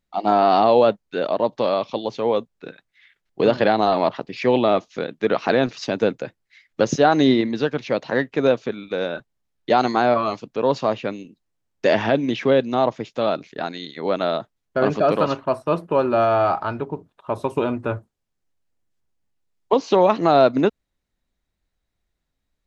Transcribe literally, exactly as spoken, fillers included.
انا اهوت قربت اخلص اهوت، وداخل يعني على مرحله الشغل في در- حاليا في سنه ثالثه. بس يعني مذاكر شويه حاجات كده في ال يعني معايا في الدراسه عشان تأهلني شويه ان اعرف اشتغل يعني وانا طب وانا في انت اصلا الدراسه. اتخصصت ولا عندكم بتتخصصوا امتى؟ بص هو احنا